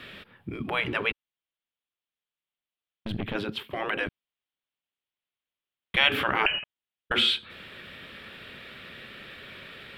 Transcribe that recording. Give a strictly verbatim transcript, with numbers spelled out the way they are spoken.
way that we is because it's formative. Good for us.